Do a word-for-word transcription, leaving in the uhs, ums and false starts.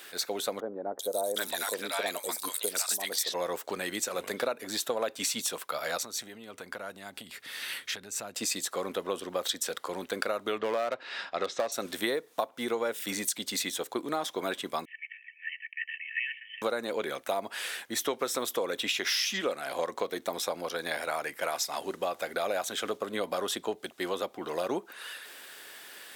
Dneska už samozřejmě měna, která je jenom bankovní, která neexistuje, dneska máme sto dolarovku nejvíc, ale tenkrát existovala tisícovka a já jsem si vyměnil tenkrát nějakých šedesát tisíc korun, to bylo zhruba třicet korun, tenkrát byl dolar a dostal jsem dvě papírové fyzické tisícovky u nás v Komerční bance. Suverénně odjel tam, vystoupil jsem z toho letiště, šílené horko, teď tam samozřejmě hráli krásná hudba a tak dále. Já jsem šel do prvního baru si koupit pivo za půl dolaru.